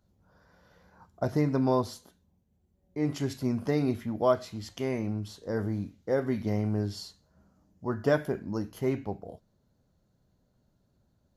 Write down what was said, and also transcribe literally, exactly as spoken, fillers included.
I think the most interesting thing, if you watch these games, every every game, is we're definitely capable.